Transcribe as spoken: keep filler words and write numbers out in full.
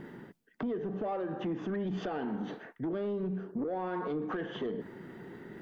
He is the father to three sons, Dwayne, Juan, and Christian.